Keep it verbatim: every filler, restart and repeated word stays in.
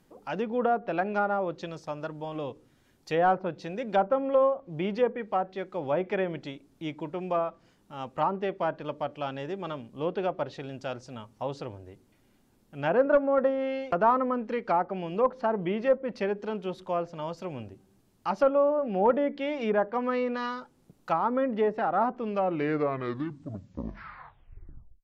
అది కూడా తెలంగాణ వచ్చిన సందర్భంలో చేయాల్సి వచ్చింది. గతంలో బీజేపీ పార్టీ యొక్క వైఖరి ఏమిటి ఈ కుటుంబ ప్రాంతీయ పార్టీల పట్ల అనేది మనం లోతుగా పరిశీలించాల్సిన అవసరం ఉంది. నరేంద్ర మోడీ ప్రధానమంత్రి కాకముందు ఒకసారి బీజేపీ చరిత్రను చూసుకోవాల్సిన అవసరం ఉంది. అసలు మోడీకి ఈ రకమైన కామెంట్ చేసే అర్హత ఉందా లేదా అనేది